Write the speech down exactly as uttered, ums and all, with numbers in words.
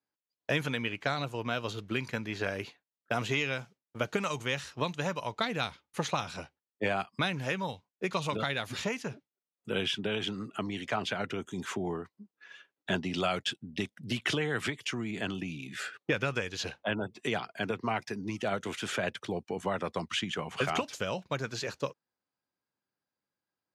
Een van de Amerikanen, volgens mij was het Blinken, die zei... Dames en heren, wij kunnen ook weg, want we hebben Al-Qaeda verslagen. Ja. Mijn hemel, ik was Al-Qaeda vergeten. Er is, er is een Amerikaanse uitdrukking voor... En die luidt, declare victory and leave. Ja, dat deden ze. En, het, ja, en dat maakt het niet uit of de feiten kloppen of waar dat dan precies over gaat. Het klopt wel, maar dat is echt...